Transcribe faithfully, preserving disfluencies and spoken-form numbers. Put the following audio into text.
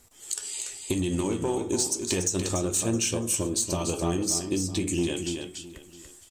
In den Neubau ist der zentrale Fanshop von Stade Reims integriert.